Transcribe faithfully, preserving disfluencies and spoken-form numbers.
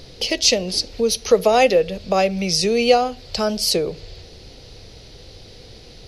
Kitchens was provided by Mizuya Tansu.